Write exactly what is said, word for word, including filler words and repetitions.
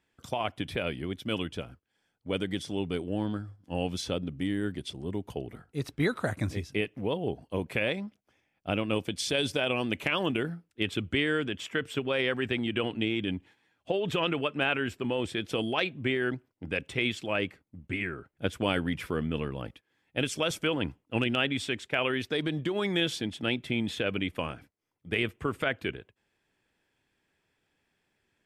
clock to tell you it's Miller time. Weather gets a little bit warmer. All of a sudden, the beer gets a little colder. It's beer cracking season. It, it whoa, okay. I don't know if it says that on the calendar. It's a beer that strips away everything you don't need and holds on to what matters the most. It's a light beer that tastes like beer. That's why I reach for a Miller Lite. And it's less filling, only ninety-six calories. They've been doing this since nineteen seventy-five. They have perfected it.